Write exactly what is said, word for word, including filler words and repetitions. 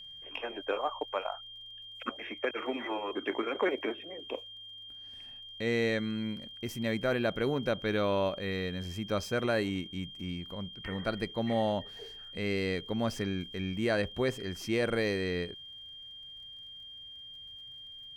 plan de trabajo para ratificar el rumbo de Teculalco y el crecimiento. Eh, es inevitable la pregunta, pero eh, necesito hacerla y, y, y preguntarte cómo, eh, cómo es el, el día después, el cierre de...